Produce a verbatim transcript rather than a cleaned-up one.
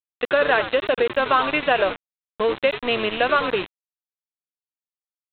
राज्यसभेचं वांगडी झालं बहुतेक नेमिल्लं वांगडी.